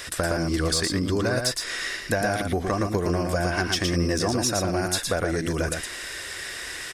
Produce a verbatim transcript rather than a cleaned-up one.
و میراث این دولت در بحران کرونا و همچنین نظام سلامت برای دولت